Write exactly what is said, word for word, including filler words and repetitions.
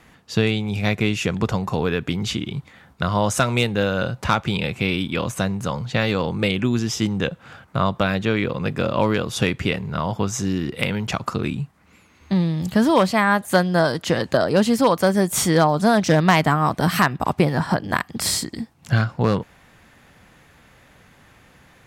所以你还可以选不同口味的冰淇淋，然后上面的 topping 也可以有三种，现在有美露是新的，然后本来就有那个 Oreo 脆片，然后或是 M 巧克力。嗯，可是我现在真的觉得，尤其是我这次吃哦，我真的觉得麦当劳的汉堡变得很难吃啊！我有